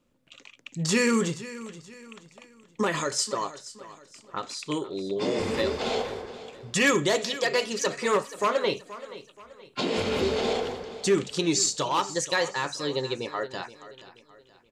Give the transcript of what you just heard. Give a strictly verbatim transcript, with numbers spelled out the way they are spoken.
Dude! My heart stopped. Absolute lol fail. Dude, that, keep, that guy keeps appearing in front of me. Dude, can you stop? This guy's absolutely gonna give me a heart attack.